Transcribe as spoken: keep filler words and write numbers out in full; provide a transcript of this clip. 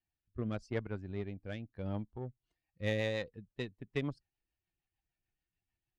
diplomacia brasileira entrar em campo. É, te, te, temos